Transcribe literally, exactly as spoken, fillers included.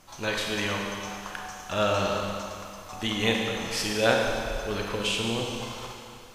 Next video. Uh, the end. You see that with a question mark?